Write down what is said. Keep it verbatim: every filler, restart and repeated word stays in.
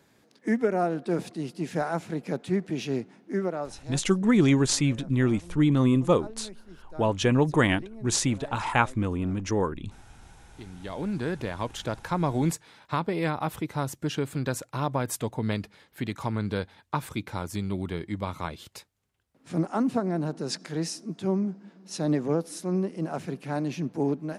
Mister Greeley received nearly three million votes, while General Grant received a half million majority. In Yaoundé, der Hauptstadt Kameruns, habe er Afrikas Bischöfen das Arbeitsdokument für die kommende Afrika-Synode überreicht. Von Anfang an hat das Christentum seine Wurzeln in afrikanischen Boden